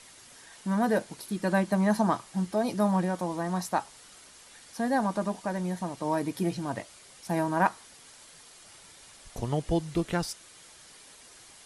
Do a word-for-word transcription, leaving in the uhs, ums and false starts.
今までお聞きいただいた皆様、本当にどうもありがとうございました。それではまたどこかで皆様とお会いできる日まで。さようなら。このポッドキャス